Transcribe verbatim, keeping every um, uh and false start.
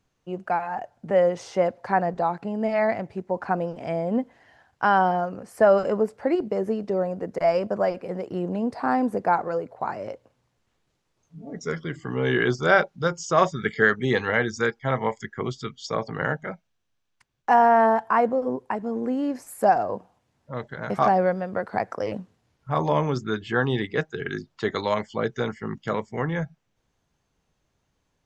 you've got the ship kind of docking there and people coming in. Um, so it was pretty busy during the day, but like in the evening times, it got really quiet. Not exactly familiar. Is that that's south of the Caribbean, right? Is that kind of off the coast of South America? Uh, I bel I believe so, Okay. if How I remember correctly. how long was the journey to get there? Did you take a long flight then from California?